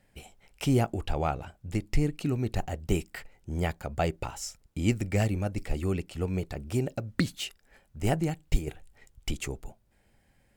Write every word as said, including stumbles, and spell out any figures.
Kia Utawala, dhi tir kilomita adek nyaka bypass. Idh gari madhi Kayole kilomita gin abich. Dhi adhia tir tichopo.